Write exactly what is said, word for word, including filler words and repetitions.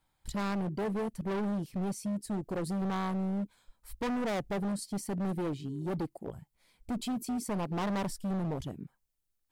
Přáno devět dlouhých měsíců k rozjímání v ponuré pevnosti sedmi věží Jedikule, tyčící se nad Marmarským mořem.